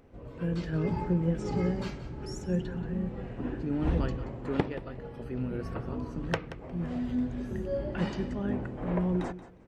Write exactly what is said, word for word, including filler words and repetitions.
Burnt out from yesterday. I'm so tired. Do you want to like? Do you want to get like a coffee and one of the stuff up or something? Yeah. I did like one.